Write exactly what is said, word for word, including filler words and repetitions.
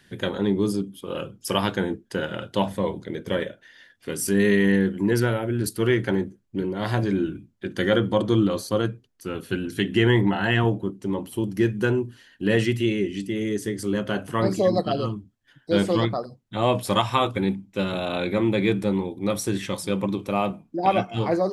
ده كان أنهي جزء؟ بص- بصراحة كانت آه، تحفة وكانت رايقة. بس آه، بالنسبة لألعاب الستوري كانت من أحد ال- التجارب برضو اللي أثرت في ال- في الجيمنج معايا، وكنت مبسوط جدا. اللي هي جي تي اي جي تي اي ستة، اللي هي بتاعت كنت لسه اقول فرانكلين لك عليها بقى. كنت آه، لسه اقول لك فرانك. عليها. اه بصراحة كانت آه، جامدة جدا، ونفس الشخصيات برضو بتلعب لا، انا عايز بتاعتها. اقول